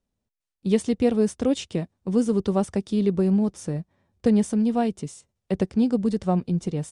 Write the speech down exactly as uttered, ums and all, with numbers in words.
Если первые строчки вызовут у вас какие-либо эмоции, то не сомневайтесь, эта книга будет вам интересна.